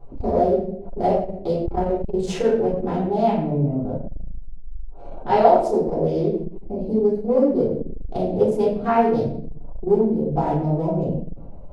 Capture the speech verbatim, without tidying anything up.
play like a part of his shirt with my man, remember. I also believe that he was wounded and is in hiding, wounded by Maloney.